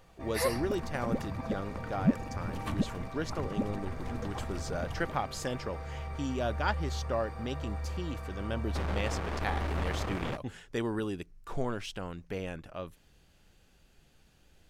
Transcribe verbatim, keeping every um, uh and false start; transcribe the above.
was a really talented young guy at the time. He was from Bristol, England, which was uh, trip-hop central. He uh, got his start making tea for the members of Massive Attack in their studio. They were really the cornerstone band of